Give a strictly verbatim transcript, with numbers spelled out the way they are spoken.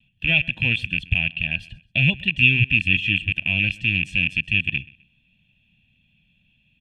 Throughout the course of this podcast, I hope to deal with these issues with honesty and sensitivity.